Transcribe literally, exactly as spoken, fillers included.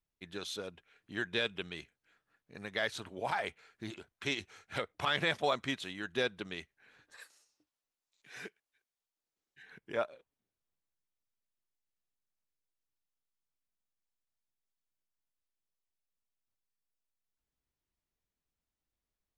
He just said, "You're dead to me." And the guy said, "Why?" He, P, pineapple on pizza. You're dead to me. Yeah.